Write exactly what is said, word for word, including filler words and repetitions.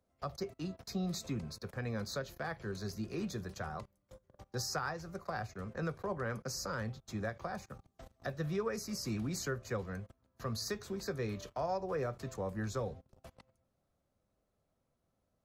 up to eighteen students, depending on such factors as the age of the child, the size of the classroom, and the program assigned to that classroom. At the V O A C C, we serve children from six weeks of age all the way up to twelve years old.